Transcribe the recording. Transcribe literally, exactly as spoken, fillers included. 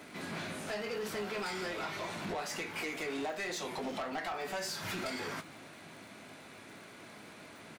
Parece que te están quemando debajo. Buah, es que, que, que dilate eso, como para una cabeza es flipante.